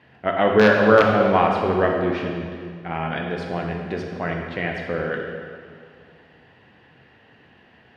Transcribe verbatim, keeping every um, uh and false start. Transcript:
a, a, rare, a rare home loss for the Revolution, uh, and this one a disappointing chance for